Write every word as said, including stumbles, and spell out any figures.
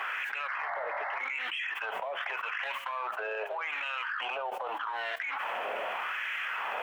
la fiecare câte mingi de basket, de fotbal, de oină, fileu pentru timp.